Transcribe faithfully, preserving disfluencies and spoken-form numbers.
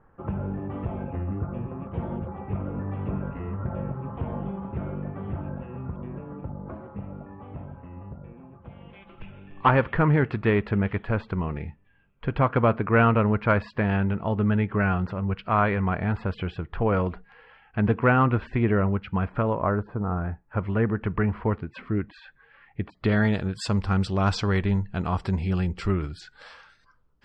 I have come here today to make a testimony, to talk about the ground on which I stand and all the many grounds on which I and my ancestors have toiled, and the ground of theater on which my fellow artists and I have labored to bring forth its fruits, its daring and its sometimes lacerating and often healing truths.